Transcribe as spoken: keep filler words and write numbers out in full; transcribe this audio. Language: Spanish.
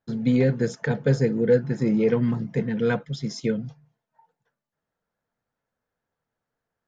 Sus vías de escape seguras decidieron mantener la posición.